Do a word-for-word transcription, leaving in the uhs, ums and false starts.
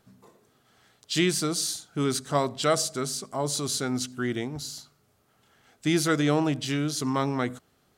Jesus, who is called Justus, also sends greetings. These are the only Jews among my